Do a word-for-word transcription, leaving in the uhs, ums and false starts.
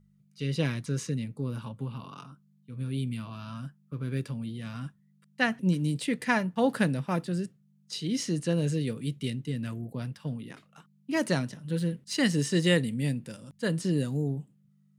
接下来这四年过得好不好啊，有没有疫苗啊，会不会被统一啊。但你你去看 token 的话，就是其实真的是有一点点的无关痛痒啦。应该这样讲，就是现实世界里面的政治人物